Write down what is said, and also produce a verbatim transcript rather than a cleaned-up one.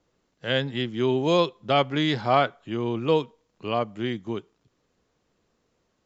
And if you work doubly hard you look doubly good